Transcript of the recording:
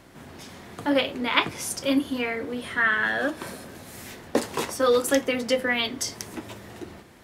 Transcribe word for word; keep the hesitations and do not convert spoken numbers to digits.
Okay, next in here we have, so it looks like there's different